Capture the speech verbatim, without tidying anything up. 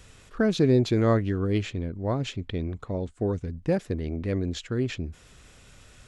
The President's inauguration at Washington called forth a deafening demonstration.